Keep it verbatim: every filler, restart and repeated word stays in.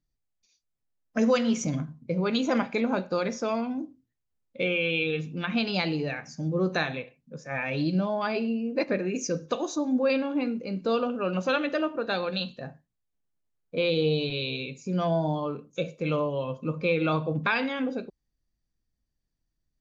Es buenísima, es buenísima, es que los actores son eh, una genialidad, son brutales. O sea, ahí no hay desperdicio. Todos son buenos en, en todos los roles, no solamente los protagonistas, eh, sino este, los, los que los acompañan, los